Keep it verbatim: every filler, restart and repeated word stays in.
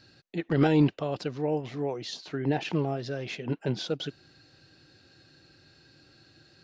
It remained part of Rolls-Royce through nationalisation and subsequent